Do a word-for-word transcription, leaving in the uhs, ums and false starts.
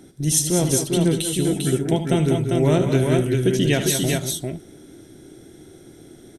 L'histoire de Pinocchio, le pantin de bois devenu petit garçon.